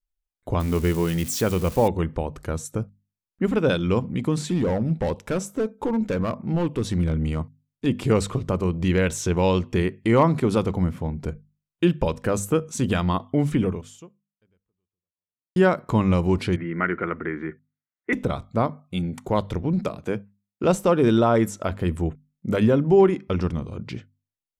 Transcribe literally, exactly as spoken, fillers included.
Quando avevo iniziato da poco il podcast, mio fratello mi consigliò un podcast con un tema molto simile al mio, e che ho ascoltato diverse volte e ho anche usato come fonte. Il podcast si chiama Un filo rosso, sia con la voce di Mario Calabresi, e tratta, in quattro puntate, la storia dell'AIDS acca i vu, dagli albori al giorno d'oggi.